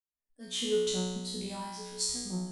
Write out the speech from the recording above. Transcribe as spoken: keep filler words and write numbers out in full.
Then she looked up into the eyes of her stepmother.